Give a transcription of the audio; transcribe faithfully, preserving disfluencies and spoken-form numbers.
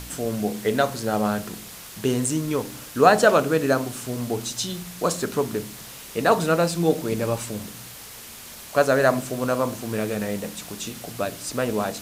fumbo ennaku zino abantu benzi nnyo. Lwaki abantu bendera mu fumbo? Kiki? What's the problem? Ennaku zino atasinga okwenda bafumbo. Kaza bera mufumbo nava mufumbo lagana naenda kikuki kubali. Simanyi lwaki.